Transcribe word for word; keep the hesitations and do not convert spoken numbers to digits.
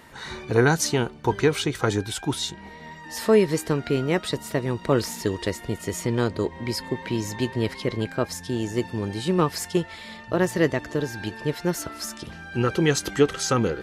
Relacje po pierwszej fazie dyskusji. Swoje wystąpienia przedstawią polscy uczestnicy synodu, biskupi Zbigniew Kiernikowski i Zygmunt Zimowski oraz redaktor Zbigniew Nosowski. Natomiast Piotr Samery